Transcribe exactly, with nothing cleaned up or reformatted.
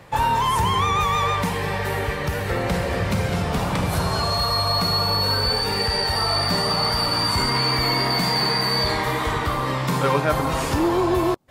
So what happened?